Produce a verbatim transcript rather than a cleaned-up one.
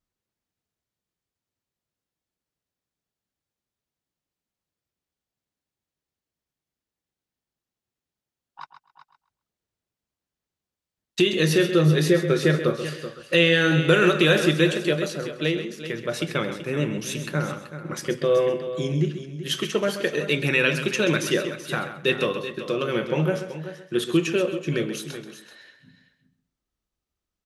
Sí, es cierto, es cierto, es cierto. Eh, bueno, no te iba a decir, de hecho te iba a pasar un playlist que es básicamente de música, más que todo indie. Yo escucho más que, en general escucho demasiado, o sea, de todo, de todo lo que me pongas, lo escucho y me gusta.